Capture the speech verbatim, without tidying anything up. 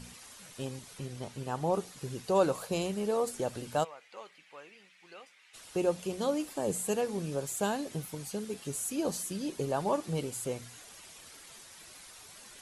en, en, en amor desde todos los géneros y aplicado a todo tipo de vínculos, pero que no deja de ser algo universal en función de que sí o sí el amor merece